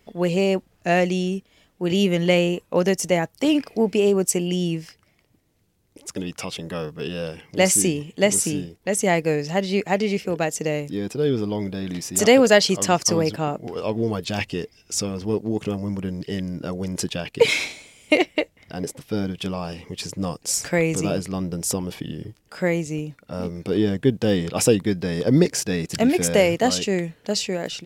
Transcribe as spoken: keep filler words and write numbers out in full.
we're here early, we're leaving late. Although today I think we'll be able to leave. It's gonna be touch and go, but yeah. We'll Let's see. see. Let's we'll see. see. Let's see how it goes. How did you How did you feel about today? Yeah, today was a long day, Lucy. Today I, was actually I, tough I, to I was, wake up. I wore my jacket, so I was walking around Wimbledon in a winter jacket, and it's the third of July, which is nuts. Crazy. But that is London summer for you. Crazy. Um, but yeah, good day. I say good day. A mixed day. To be A mixed fair. day. That's like, true. That's true. Actually.